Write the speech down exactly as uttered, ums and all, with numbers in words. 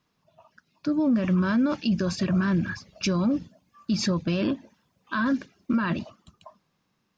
Tuvo un hermano y dos hermanas, John, Isobel and Mary.